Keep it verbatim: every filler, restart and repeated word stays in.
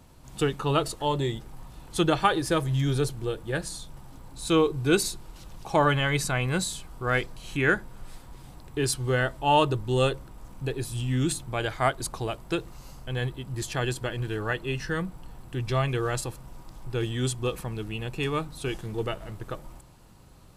So it collects all the, so the heart itself uses blood, yes? So this coronary sinus right here is where all the blood that is used by the heart is collected, and then it discharges back into the right atrium to join the rest of the used blood from the vena cava, so it can go back and pick up